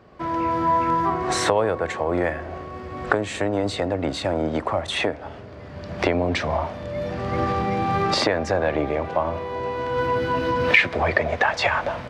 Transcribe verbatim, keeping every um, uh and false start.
所有的仇怨，跟十年前的李相夷一块儿去了。狄盟主，现在的李莲花是不会跟你打架的。